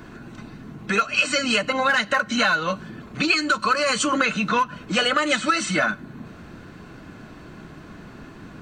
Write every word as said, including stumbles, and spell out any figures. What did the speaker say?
Pero ese día tengo ganas de estar tirado viendo Corea del Sur, México y Alemania, Suecia.